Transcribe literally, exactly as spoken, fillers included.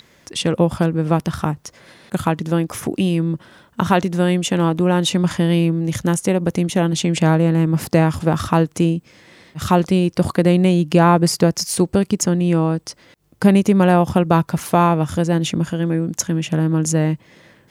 של אוכל בבת אחת. אכלתי דברים קפואים, אכלתי דברים שנועדו לאנשים אחרים, נכנסתי לבתים של אנשים שהיה לי עליהם מפתח ואכלתי, אכלתי תוך כדי נהיגה בסיטואציות סופר קיצוניות, קניתי מלא אוכל בהקפה, ואחרי זה אנשים אחרים היו צריכים לשלם על זה.